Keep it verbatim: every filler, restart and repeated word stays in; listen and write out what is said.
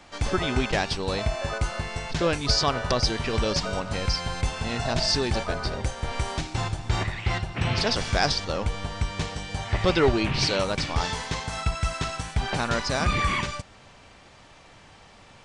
pretty weak actually. Let's go ahead and use Sonic Buster to kill those in one hit. And have Silly defend too. These guys are fast though. But they're weak, so that's fine. Counter attack.